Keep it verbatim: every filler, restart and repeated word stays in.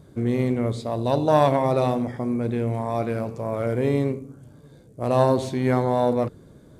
آمين. وصلى الله على محمد وآله الطاهرين ولا سيما